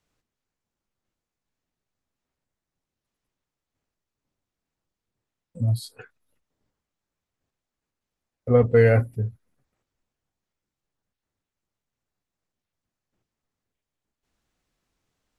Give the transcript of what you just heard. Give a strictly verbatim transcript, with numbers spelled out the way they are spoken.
No sé, te la pegaste.